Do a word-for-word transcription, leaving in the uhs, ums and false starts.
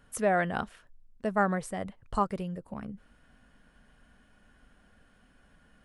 It's fair enough, the farmer said, pocketing the coin.